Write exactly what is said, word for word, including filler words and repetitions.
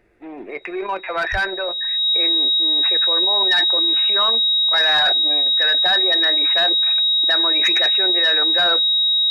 estuvimos trabajando en, se formó una comisión para tratar de analizar la modificación del alumbrado